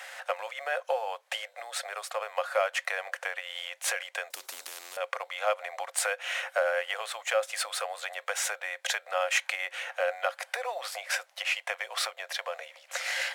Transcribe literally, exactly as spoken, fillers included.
Mluvíme o týdnu s Miroslavem Macháčkem, který celý tento týden probíhá v Nymburce. Jeho součástí jsou samozřejmě besedy, přednášky. Na kterou z nich se těšíte vy osobně třeba nejvíc?